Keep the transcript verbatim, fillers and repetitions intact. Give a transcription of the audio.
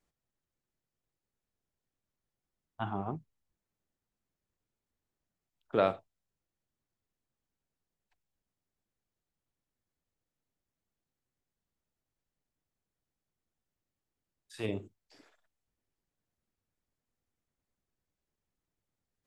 Ajá, claro. Sí.